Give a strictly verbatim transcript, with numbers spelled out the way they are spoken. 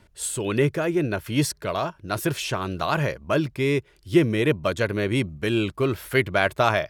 سونے کا یہ نفیس کڑا نہ صرف شاندار ہے بلکہ یہ میرے بجٹ میں بھی بالکل فٹ بیٹھتا ہے۔